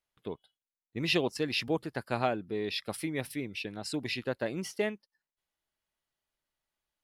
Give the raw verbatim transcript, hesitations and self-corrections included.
ומי שרוצה לשבות את הקהל בשקפים יפים שנעשו בשיטת האינסטנט,